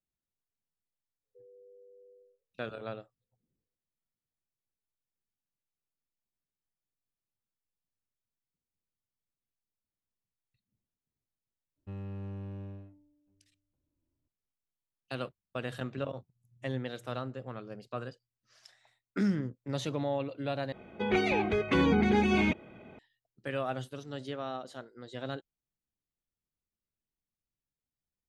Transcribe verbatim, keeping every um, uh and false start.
Claro, claro. Claro, por ejemplo, en mi restaurante, bueno, el de mis padres, no sé cómo lo lo harán, pero a nosotros nos lleva, o sea, nos llegan al...